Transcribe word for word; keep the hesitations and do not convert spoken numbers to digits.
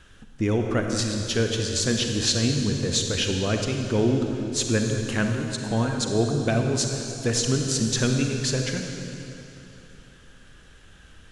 The old practices in church is essentially the same, with their special lighting, gold, splendid candles, choirs, organ, bells, vestments, intoning, et cetera.